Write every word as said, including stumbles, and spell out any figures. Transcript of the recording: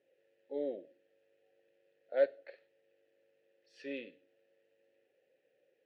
او اك سي